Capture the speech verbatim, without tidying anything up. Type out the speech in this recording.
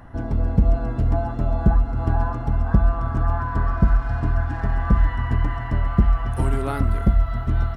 Orlander.